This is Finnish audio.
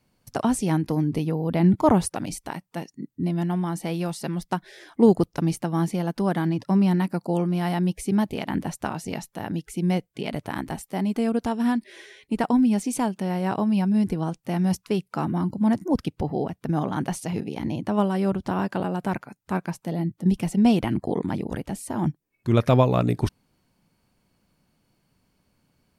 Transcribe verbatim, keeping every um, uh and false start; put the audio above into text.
asiantuntijuuden korostamista, että nimenomaan se ei ole semmoista luukuttamista, vaan siellä tuodaan niitä omia näkökulmia ja miksi mä tiedän tästä asiasta ja miksi me tiedetään tästä. Ja niitä joudutaan vähän, niitä omia sisältöjä ja omia myyntivaltteja myös twiikkaamaan, kun monet muutkin puhuu, että me ollaan tässä hyviä. Niin tavallaan joudutaan aika lailla tarka- tarkastelemaan, että mikä se meidän kulma juuri tässä on. Kyllä tavallaan niin kuin